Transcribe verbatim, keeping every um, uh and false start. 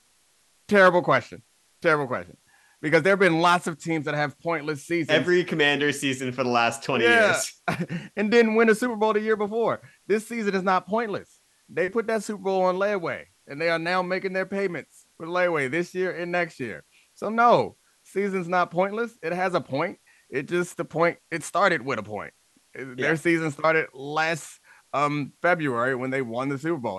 Terrible question. Terrible question. Because there have been lots of teams that have pointless seasons. Every Commander season for the last twenty yeah. years. And didn't win a Super Bowl the year before. This season is not pointless. They put that Super Bowl on layaway, and they are now making their payments for layaway this year and next year. So no, season's not pointless. It has a point. It just the point. It started with a point. Yeah. Their season started last um, February when they won the Super Bowl.